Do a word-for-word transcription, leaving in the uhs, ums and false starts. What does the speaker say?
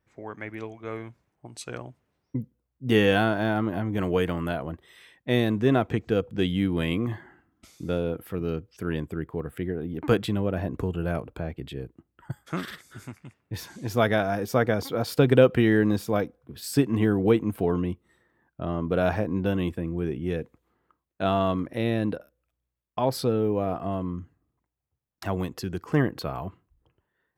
before maybe it'll go on sale. Yeah, I, I'm I'm gonna wait on that one. And then I picked up the U-Wing, the for the three and three quarter figure. But you know what? I hadn't pulled it out of the package yet. it's it's like I it's like I, I stuck it up here and it's like sitting here waiting for me, um, but I hadn't done anything with it yet. Um, and also, uh, um, I went to the clearance aisle